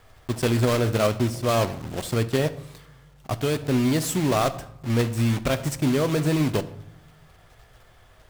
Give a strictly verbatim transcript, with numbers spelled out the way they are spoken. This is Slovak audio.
špecializované zdravotníctva vo svete. A to je ten nesúlad medzi prakticky neobmedzeným dopytom